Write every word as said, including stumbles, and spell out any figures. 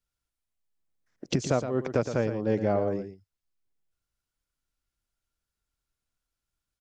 Que sabor que tá saindo legal aí?